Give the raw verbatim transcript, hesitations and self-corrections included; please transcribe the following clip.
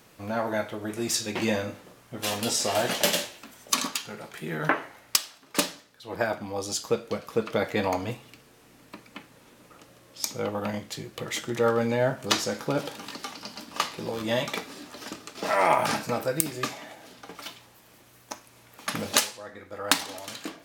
Now we're going to have to release it again over on this side. Put it up here. Because what happened was this clip went clipped back in on me. So we're going to put our screwdriver in there, release that clip, get a little yank. Ah, it's not that easy. I'm going to do it where I get a better angle on it.